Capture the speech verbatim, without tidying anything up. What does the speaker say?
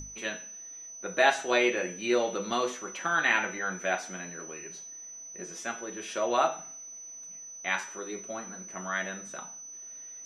the best way to yield the most return out of your investment in your leaves is to simply just show up, ask for the appointment, and come right in and sell.